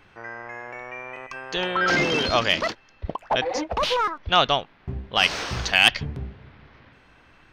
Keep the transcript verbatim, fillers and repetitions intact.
Dude, okay. Let's... No, don't, like, attack.